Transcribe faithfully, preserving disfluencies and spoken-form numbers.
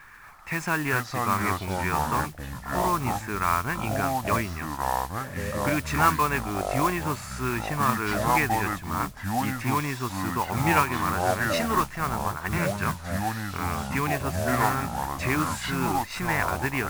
테살리아 지방의 공주였던 호로니스라는 인간 여인이요. 그리고 지난번에 그 디오니소스 신화를 소개해드렸지만 이 디오니소스도 엄밀하게 말하자면 신으로 태어난 건 아니었죠. 어, 디오니소스는 제우스 신의 아들이었기